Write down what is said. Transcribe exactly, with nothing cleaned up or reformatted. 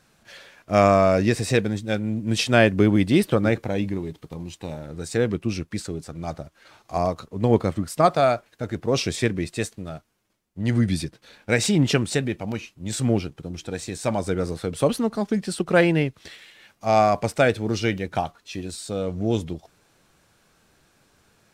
Если Сербия начинает боевые действия, она их проигрывает, потому что за Сербией тут же вписывается НАТО. А новый конфликт с НАТО, как и прошлый, Сербия, естественно, не вывезет. Россия ничем Сербии помочь не сможет, потому что Россия сама завязала в своем собственном конфликте с Украиной. А поставить вооружение как? Через воздух.